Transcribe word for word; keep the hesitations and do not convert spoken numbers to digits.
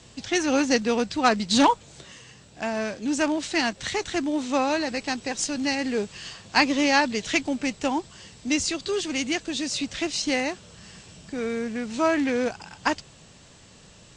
Je suis très heureuse d'être de retour à Abidjan. Euh, nous avons fait un très très bon vol avec un personnel agréable et très compétent. Mais surtout, je voulais dire que je suis très fière que le vol a